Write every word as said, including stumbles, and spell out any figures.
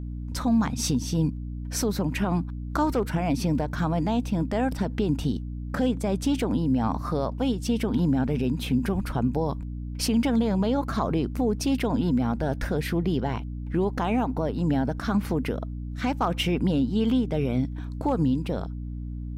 充满信心。诉讼称，高度传染性的 COVID 十九 Delta 变体可以在接种疫苗和未接种疫苗的人群中传播。行政令没有考虑不接种疫苗的特殊例外，如感染过疫苗的康复者、还保持免疫力的人、过敏者、